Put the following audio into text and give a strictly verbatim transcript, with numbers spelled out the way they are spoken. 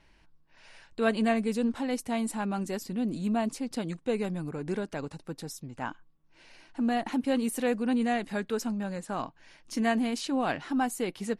또한 이날 기준 팔레스타인 사망자 수는 이만 칠천육백여 명으로 늘었다고 덧붙였습니다. 한편 이스라엘군은 이날 별도 성명에서 지난해 시월 하마스의 기습